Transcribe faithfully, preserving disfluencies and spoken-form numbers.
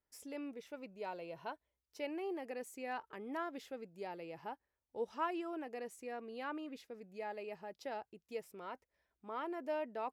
मुस्लिम् विश्वविद्यालयः, चेन्नई नगरस्य अण्णा विश्वविद्यालयः, ओहायो नगरस्य मियामी विश्वविद्यालयः च इत्यस्मात् मानद डा.